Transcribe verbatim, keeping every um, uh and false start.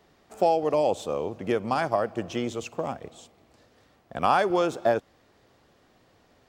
Forward also to give my heart to Jesus Christ. And I was as